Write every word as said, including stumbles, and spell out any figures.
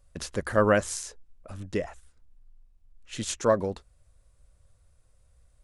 It's the caress of death. She struggled.